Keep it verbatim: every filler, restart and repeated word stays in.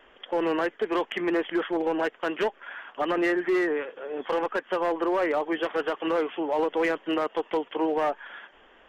онун айтты, бирок ким менен сүйлөшүп болгонун айткан жок. Анан элди провокацияга алдырбай, ак үй жакка жакындай ушул ала тоо аянтында топтолуп турууга